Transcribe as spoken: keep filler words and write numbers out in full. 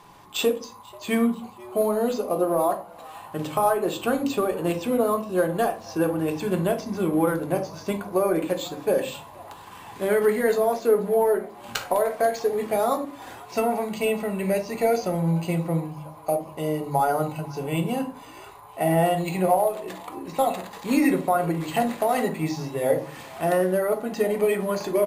chipped two corners of the rock and tied a string to it, and they threw it onto their nets, so that when they threw the nets into the water, the nets would sink low to catch the fish. And over here is also more artifacts that we found. Some of them came from New Mexico, some of them came from up in Milan, Pennsylvania. And you can all, it's not easy to find, but you can find the pieces there. And they're open to anybody who wants to go up